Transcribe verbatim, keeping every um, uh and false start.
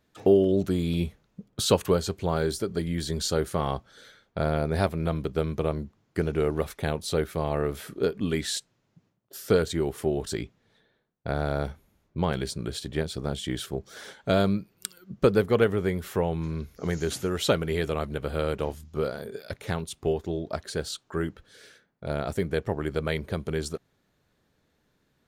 all the software suppliers that they're using so far. Uh, they haven't numbered them, but I'm going to do a rough count so far of at least thirty or forty. Uh, mine isn't listed yet, so that's useful. Um, but they've got everything from, I mean, there's there are so many here that I've never heard of, but Accounts Portal, Access Group, uh, I think they're probably the main companies that